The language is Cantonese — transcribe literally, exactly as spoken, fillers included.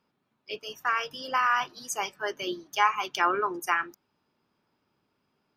你哋快啲啦!姨仔佢哋而家喺九龍站